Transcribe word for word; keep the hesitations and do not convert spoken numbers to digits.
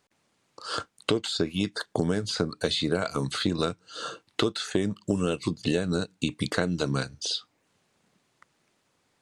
Tot seguit comencen a girar en fila, tot fent una rotllana i picant de mans.